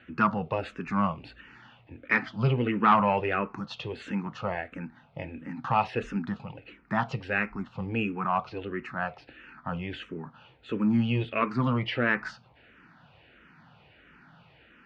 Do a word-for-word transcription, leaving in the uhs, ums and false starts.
double bus the drums, and literally route all the outputs to a single track and, and, and process them differently. That's exactly, for me, what auxiliary tracks are used for. So when you use auxiliary tracks